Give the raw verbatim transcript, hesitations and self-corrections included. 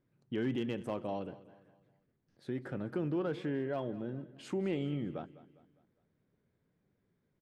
有一点点糟糕的，所以可能更多的是让我们书面英语吧。